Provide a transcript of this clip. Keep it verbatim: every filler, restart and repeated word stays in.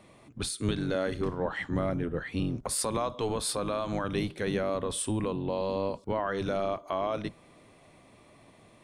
बिस्मिल्लाहिर्रहमानिर्रहीम। अस्सलातु वस्सलामु अलैका या रसूल अल्लाह व अला आलिक